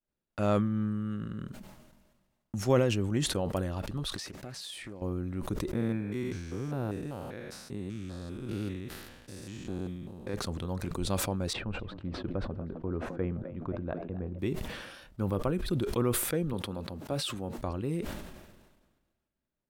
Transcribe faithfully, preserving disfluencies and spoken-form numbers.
Hem, voilà, je voulais juste en parler rapidement parce que c'est pas sur, heu, le côté en vous donnant quelques informations sur ce qui se passe en termes de Hall of Fame du côté de la M L B, mais on va parler plutôt de Hall of Fame dont on n'entend pas souvent parler